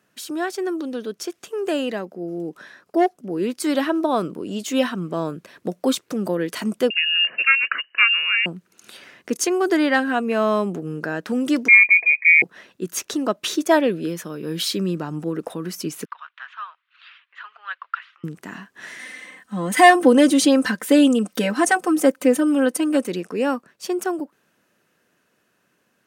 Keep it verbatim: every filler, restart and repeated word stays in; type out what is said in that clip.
열심히 하시는 분들도 치팅데이라고 꼭 뭐 일주일에 한 번, 뭐 이 주에 한 번 먹고 싶은 거를 잔뜩 그 친구들이랑 하면 뭔가 동기부 이 치킨과 피자를 위해서 열심히 만보를 걸을 수 있을 것 같아서 성공할 것 같습니다. 어, 사연 보내주신 박세희님께 화장품 세트 선물로 챙겨드리고요. 신청곡